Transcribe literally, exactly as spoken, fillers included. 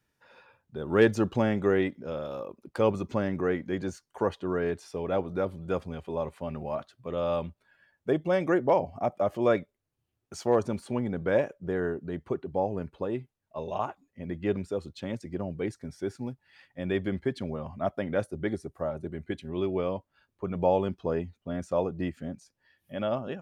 The Reds are playing great. Uh, the Cubs are playing great. They just crushed the Reds, so that was definitely definitely a lot of fun to watch. But um, they playing great ball. I, I feel like as far as them swinging the bat, they're they put the ball in play a lot, and they give themselves a chance to get on base consistently. And they've been pitching well. And I think that's the biggest surprise. They've been pitching really well, putting the ball in play, playing solid defense. And uh, yeah,